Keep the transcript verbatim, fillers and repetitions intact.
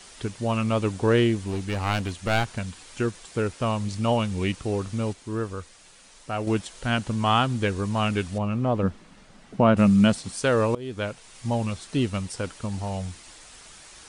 at one another gravely behind his back and jerked their thumbs knowingly toward Milk River, by which pantomime they reminded one another, quite unnecessarily, that Mona Stevens had come home.